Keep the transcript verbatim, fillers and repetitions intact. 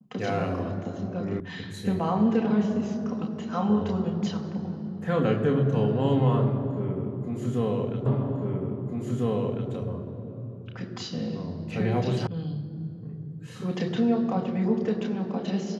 더 중요할 것 야. 같다는 생각을 음 내 그치. 마음대로 할 수 있을 것 같아 아무도 눈치 안 보고. 태어날 때부터 어마어마한 그 금수저였던 그 금수저였잖아. 그치. 어 자기 하고 교육도 싶 잘 음. 음. 그리고 대통령까지 미국 대통령까지 했으